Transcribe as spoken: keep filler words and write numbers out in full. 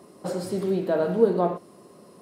sostituita da due coppie